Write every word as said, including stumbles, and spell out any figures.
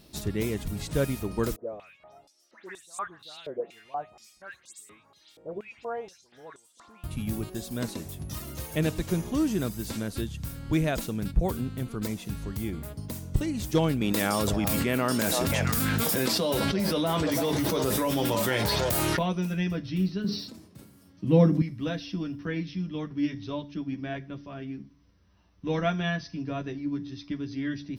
Today, as we study the Word of God, it is our desire that your life be touched today, and we pray that the Lord will speak to you with this message. And at the conclusion of this message, we have some important information for you. Please join me now as we begin our message. And so, please allow me to go before the throne room of grace. Father, in the name of Jesus, Lord, we bless you and praise you. Lord, we exalt you, we magnify you. Lord, I'm asking, God, that you would just give us ears to